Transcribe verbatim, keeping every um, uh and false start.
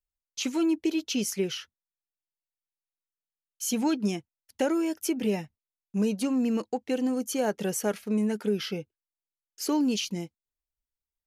чего не перечислишь. Сегодня второе октября. Мы идем мимо оперного театра с арфами на крыше. Солнечно.